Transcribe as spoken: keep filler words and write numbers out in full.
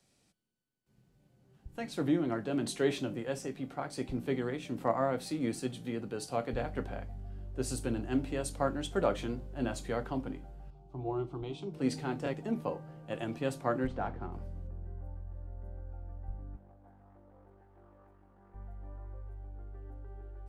Thanks for viewing our demonstration of the S A P proxy configuration for R F C usage via the BizTalk Adapter Pack. This has been an M P S Partners production and S P R company. For more information, please contact info at m p s partners dot com.